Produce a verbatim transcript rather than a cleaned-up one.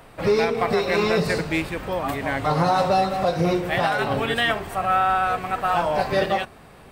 Napakagandang serbisyo po ang ginagawa. Mahabang paghintay. Kailangan huli na yung para mga tao.